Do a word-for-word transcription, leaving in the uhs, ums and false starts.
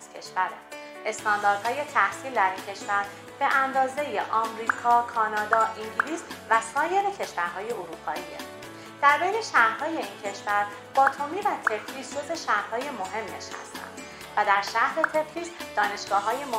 کشوره. استانداردهای تحصیل در این کشور به اندازه آمریکا، کانادا، انگلیس و سایر کشورهای اروپاییه. در بین شهرهای این کشور باتومی و تفلیس جز شهرهای مهمش هستند و در شهر تفلیس دانشگاه‌های